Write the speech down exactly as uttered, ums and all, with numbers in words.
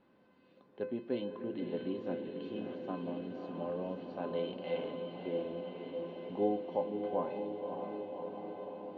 The people included in the list are Keith Simmons, Maarof Salleh, and Goh Koh Pui.